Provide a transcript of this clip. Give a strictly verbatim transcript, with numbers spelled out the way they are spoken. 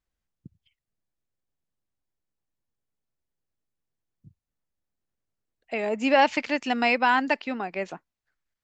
ايوه، دي بقى فكرة لما يبقى عندك يوم اجازة.